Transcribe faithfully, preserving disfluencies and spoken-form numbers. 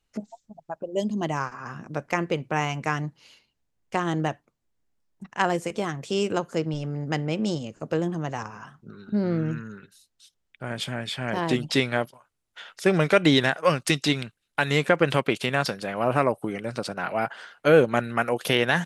แบบเป็นเรื่องธรรมดาแบบการเปลี่ยนแปลงการการแบบอะไรสักอย่างที่เราเคยมีมันมันไม่มีก็เป็นเรื่องธรรมดาอือืมมใช่ใช่ใช่ใช่จริงๆครับซึ่งมันก็ดีนะเออจริงๆอันนี้ก็เป็นทอปิกที่น่าสนใจว่าถ้าเราคุยกันเรื่องศาสนาว่าเออมันมันโอเคนะ